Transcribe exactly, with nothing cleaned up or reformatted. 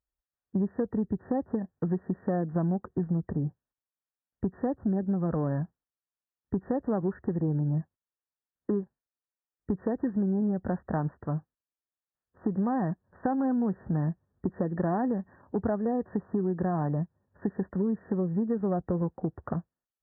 Еще три печати защищают замок изнутри. Печать медного роя. Печать ловушки времени. И печать изменения пространства. Седьмая, самая мощная, печать Грааля управляется силой Грааля, существующего в виде золотого кубка.